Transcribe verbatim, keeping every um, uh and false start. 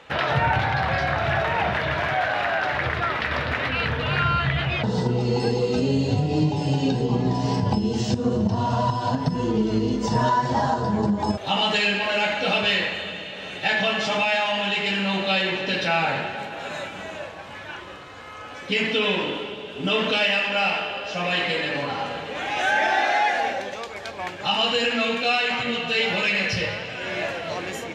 আমাদের মনে রাখতে হবে, এখন সবাই আওয়ামী লীগের নৌকায় উঠতে চায়, কিন্তু নৌকায় আমরা সবাইকে নেব না। আমাদের নৌকা ইতিমধ্যেই ভরে গেছে।